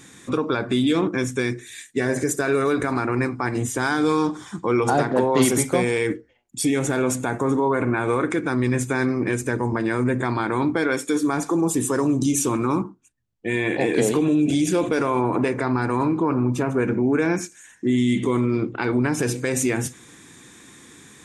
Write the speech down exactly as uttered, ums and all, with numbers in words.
Otro platillo, este, ya ves que está luego el camarón empanizado o los Ah, el tacos, típico. este, sí, o sea, los tacos gobernador que también están, este, acompañados de camarón, pero esto es más como si fuera un guiso, ¿no? Eh, Ok. es como un guiso, pero de camarón con muchas verduras y con algunas especias.